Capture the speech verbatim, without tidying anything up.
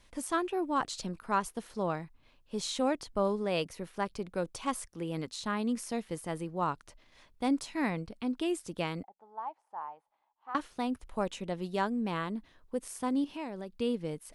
Cassandra watched him cross the floor. His short bow legs reflected grotesquely in its shining surface as he walked, then turned and gazed again at the life-size, half-length portrait of a young man with sunny hair like David's